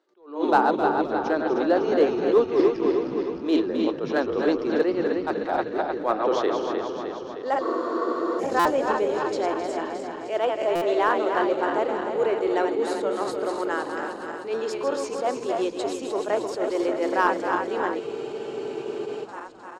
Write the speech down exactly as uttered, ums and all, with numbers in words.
Lombardo di trecentomila lire in dodici giorni, milleottocentoventitré a carica quanto sesso. La strada di beneficenza, eretta a Milano dalle paterne cure dell'augusto nostro monarca, negli scorsi tempi di eccessivo prezzo delle derrate, prima di